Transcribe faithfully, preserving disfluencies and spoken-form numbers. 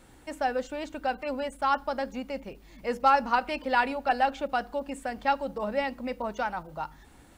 सर्वश्रेष्ठ करते हुए सात पदक जीते थे। इस बार भारतीय खिलाड़ियों का लक्ष्य पदकों की संख्या को दोहरे अंक में पहुंचाना होगा।